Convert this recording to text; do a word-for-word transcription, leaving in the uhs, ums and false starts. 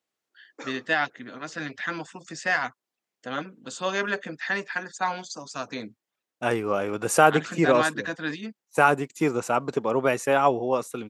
بتاعك يبقى مثلًا الامتحان المفروض في ساعة تمام، بس هو جايب لك امتحان يتحل في ساعة ونُص أو ساعتين. أيوه، أيوه، ده ساعة دي عارف أنت كتير أنواع أصلًا، الدكاترة دي؟ ساعة دي كتير، ده ساعات بتبقى ربع ساعة وهو أصلًا الامتحان